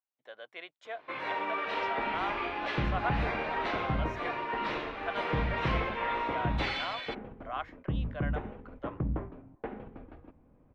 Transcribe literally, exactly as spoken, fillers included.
तदतिरिच्य राष्ट्रीकरणं कृतम्।